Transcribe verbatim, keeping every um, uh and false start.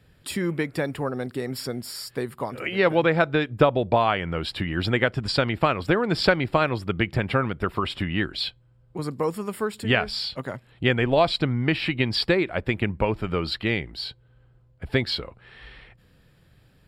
two Big Ten tournament games since they've gone to the Yeah, well, they had the double bye in those two years, and they got to the semifinals. They were in the semifinals of the Big Ten tournament their first two years. Was it both of the first two yes. years? Yes. Okay. Yeah, and they lost to Michigan State, I think, in both of those games. I think so.